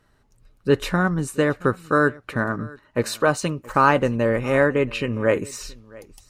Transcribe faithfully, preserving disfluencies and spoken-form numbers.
The term is their preferred term, expressing pride in their heritage and race.